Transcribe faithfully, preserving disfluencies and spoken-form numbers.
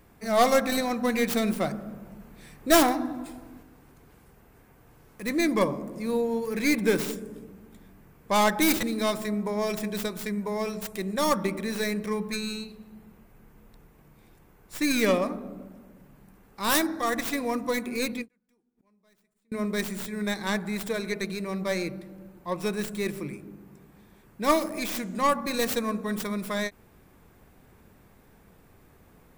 All are telling one point eight seven five. Now, remember, you read this. Partitioning of symbols into subsymbols cannot decrease the entropy. See here, I am partitioning one point eight into two, one by sixteen, one by sixteen. When I add these two, I will get again one by eight. Observe this carefully. Now, it should not be less than one point seven five.